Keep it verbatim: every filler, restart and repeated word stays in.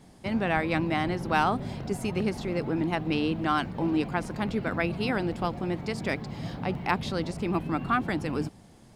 but our young men as well, to see the history that women have made, not only across the country, but right here in the twelfth Plymouth District. I actually just came home from a conference, and it was